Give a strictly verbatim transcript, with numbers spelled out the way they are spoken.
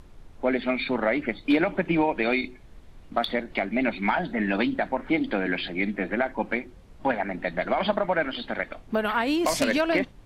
cuáles son sus raíces. Y el objetivo de hoy va a ser que al menos más del noventa por ciento de los oyentes de la COPE puedan entender. Vamos a proponernos este reto. Bueno, ahí si yo lo...